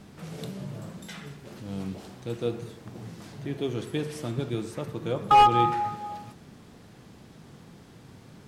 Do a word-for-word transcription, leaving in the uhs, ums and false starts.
Tātad divtūkstoš piecpadsmitā. gada divdesmit astotajā oktobrī